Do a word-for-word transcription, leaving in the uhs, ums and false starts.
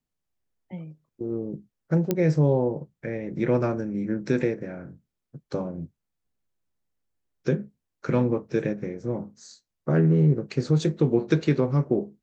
네. 그 한국에서 일어나는 일들에 대한 어떤 들 그런 것들에 대해서 빨리 이렇게 소식도 못 듣기도 하고